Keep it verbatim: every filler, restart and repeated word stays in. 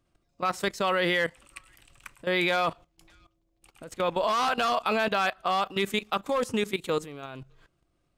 Last fix all right here. There you go. Let's go. Oh, no. I'm gonna die. Oh, Newfie. Of course Newfie kills me, man.